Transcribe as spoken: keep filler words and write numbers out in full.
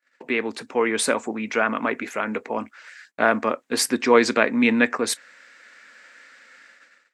be able to pour yourself a wee dram. It might be frowned upon. Um, but it's the joys about me and Nicholas.